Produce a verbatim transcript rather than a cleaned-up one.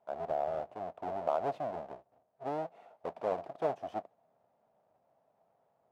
아니라 좀 돈이 많으신 분들이 어떤 특정 주식